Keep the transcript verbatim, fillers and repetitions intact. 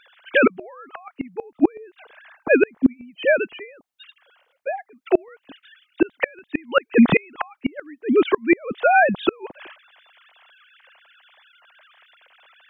Kind of boring hockey both ways. I think we each had a chance back and forth. This kind of seemed like contained hockey. Everything was from the outside, so